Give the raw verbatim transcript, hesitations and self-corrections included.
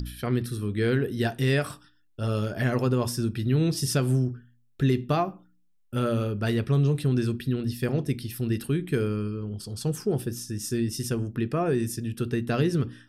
Fermez tous vos gueules. Il y a R, euh, elle a le droit d'avoir ses opinions. Si ça vous plaît pas, euh, bah, y a plein de gens qui ont des opinions différentes et qui font des trucs, euh, on, on s'en fout en fait. C'est, c'est, si ça vous plaît pas, et c'est du totalitarisme,